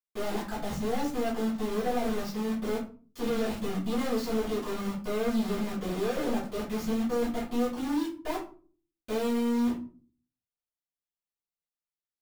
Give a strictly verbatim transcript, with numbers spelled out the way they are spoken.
Todas las capacidades iba a contribuir a la relación entre Chile y Argentina, no solo que comentó Guillermo Teller, el actual presidente del Partido Comunista. Eh,